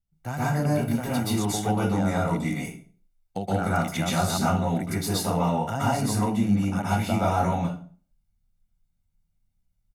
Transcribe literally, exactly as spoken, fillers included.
Tak vytratil z povedomia rodiny. O krátky čas za mnou pricestoval aj s rodinným archivárom.